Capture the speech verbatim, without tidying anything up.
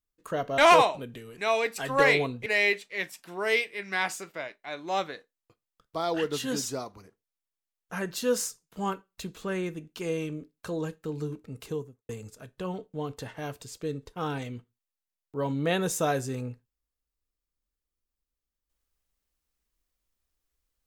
crap. I'm no, gonna do it. No, it's I great don't in Age. It's great in Mass Effect. I love it. BioWare does just, a good job with it. I just want to play the game, collect the loot, and kill the things. I don't want to have to spend time romanticizing